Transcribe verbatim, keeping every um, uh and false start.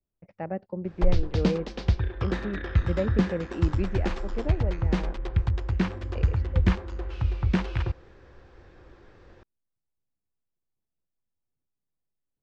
مكتبة تكون بتبيع الروايات. انتي بدايتك كانت ايه، بي دي اف وكده ولا اشتريتي؟